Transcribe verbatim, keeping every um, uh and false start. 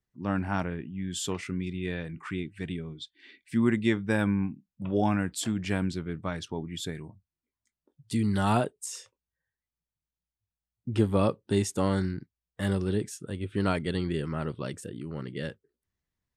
learn how to use social media and create videos. If you were to give them one or two gems of advice, what would you say to them? Do not give up based on analytics. Like if you're not getting the amount of likes that you want to get,